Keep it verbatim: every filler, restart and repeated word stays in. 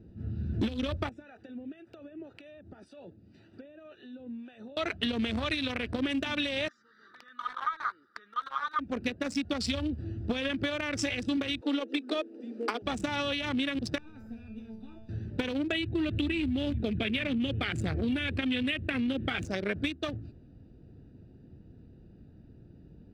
Logró pasar, hasta el momento vemos que pasó, pero lo mejor, lo mejor y lo recomendable es que no lo hagan, que no lo hagan porque esta situación puede empeorarse. Es un vehículo pick-up, ha pasado ya, miren ustedes, pero un vehículo turismo, compañeros, no pasa, una camioneta no pasa, y repito,